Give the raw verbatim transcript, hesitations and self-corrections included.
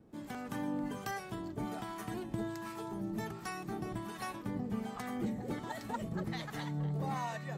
哇，这